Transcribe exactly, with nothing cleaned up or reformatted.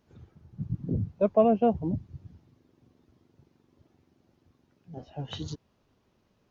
要帮他叫什么？那才有细致。